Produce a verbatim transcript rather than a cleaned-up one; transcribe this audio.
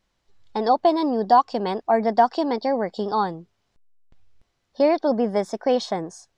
and open a new document or the document you're working on. Here it will be these equations.